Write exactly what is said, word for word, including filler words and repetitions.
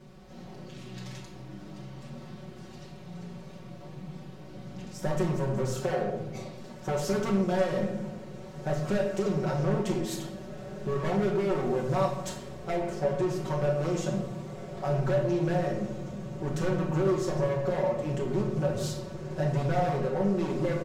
Starting from verse four, for certain men have crept in unnoticed, who long ago were marked out for this condemnation, ungodly men who turn the grace of our God into lewdness and deny the only Lord